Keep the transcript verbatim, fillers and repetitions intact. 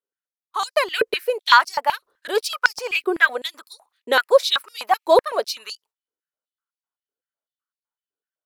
హోటల్లో టిఫిన్ తాజాగా, రుచీపచీ లేకుండా ఉన్నందుకు నాకు షెఫ్ మీద కోపమొచ్చింది.